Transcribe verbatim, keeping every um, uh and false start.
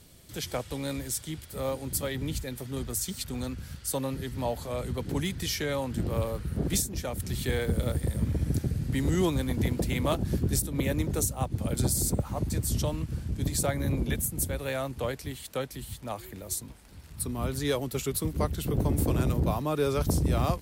Berichterstattungen es gibt, und zwar eben nicht einfach nur über Sichtungen, sondern eben auch über politische und über wissenschaftliche Bemühungen in dem Thema, desto mehr nimmt das ab. Also es hat jetzt schon, würde ich sagen, in den letzten zwei, drei Jahren deutlich, deutlich nachgelassen. Zumal Sie ja Unterstützung praktisch bekommen von Herrn Obama, der sagt, ja,